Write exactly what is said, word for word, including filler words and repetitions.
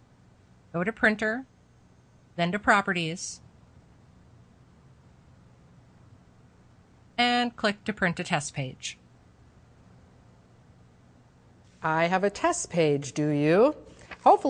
go to Printer, then to Properties, and click to print a test page. I have a test page, do you? Hopefully